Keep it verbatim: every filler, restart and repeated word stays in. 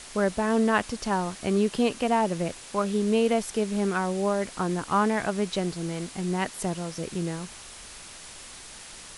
We're bound not to tell, and you can't get out of it, for he made us give him our word on the honor of a gentleman, and that settles it, you know."